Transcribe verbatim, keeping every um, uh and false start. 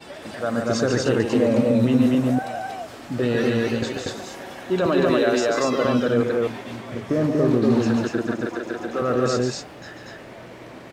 Realmente se requiere como un mínimo de ingresos. Y la mayoría se rondan entre trescientos, dos mil dólares.